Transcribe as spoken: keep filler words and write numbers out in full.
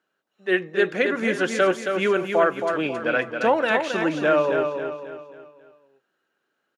their, their pay-per-views are so few and far between that I don't actually know